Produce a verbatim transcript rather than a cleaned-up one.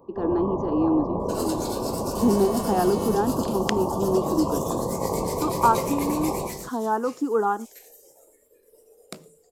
करना ही चाहिए मुझे। मैंने ख्यालों की उड़ान टू थाउजेंड एटीन में शुरू कर दी। तो आखिर ख्यालों की उड़ान